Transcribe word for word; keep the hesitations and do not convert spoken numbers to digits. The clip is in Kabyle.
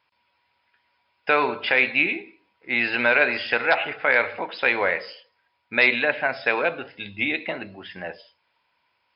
Touch I D yezmer ad iserreḥ i Firefox iOS ma yella tansa web teldi yakan deg usnas.